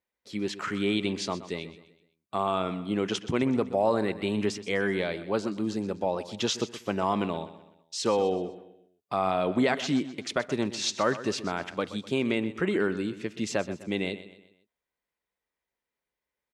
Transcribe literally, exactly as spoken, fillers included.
He was creating something. Um, you know, just putting the ball in a dangerous area. He wasn't losing the ball. Like, he just looked phenomenal. So uh, we actually expected him to start this match, but he came in pretty early, fifty-seventh minute.